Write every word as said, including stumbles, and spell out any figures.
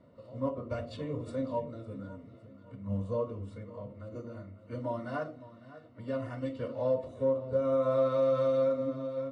اونا به بچه حسین آب نزدن، به نوزاد حسین آب ندادن. بماند میگن همه که آب خوردن